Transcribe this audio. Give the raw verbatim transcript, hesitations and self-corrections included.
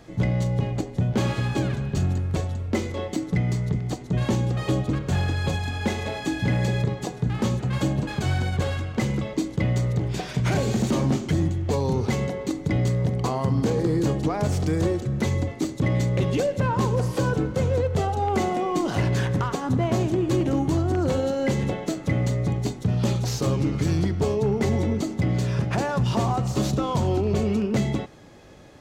Plastic. And you know some people are made of wood. Some people have hearts of stone.